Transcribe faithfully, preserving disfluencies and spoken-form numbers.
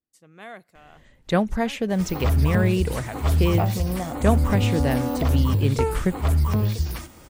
Don't pressure them to get married or have kids. Don't pressure them to be into crypto.